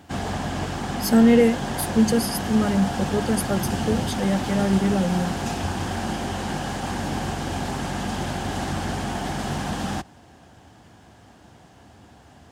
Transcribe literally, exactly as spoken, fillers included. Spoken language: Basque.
Izan ere, hezkuntza sistemaren porrota estaltzeko saiakera direla dio.